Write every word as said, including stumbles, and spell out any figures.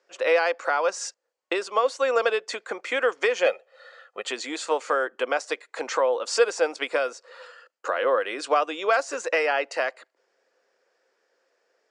A I prowess is mostly limited to computer vision, which is useful for domestic control of citizens because priorities, while the U S's A I tech